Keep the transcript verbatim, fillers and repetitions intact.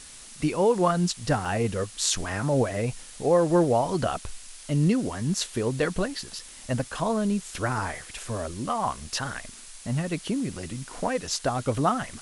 The old ones died or swam away or were walled up, and new ones filled their places, and the colony thrived for a long time and had accumulated quite a stock of lime.